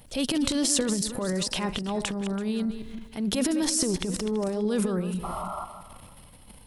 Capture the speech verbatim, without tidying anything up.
Take him to the servants' quarters, Captain Ultramarine, and give him a suit of the royal livery.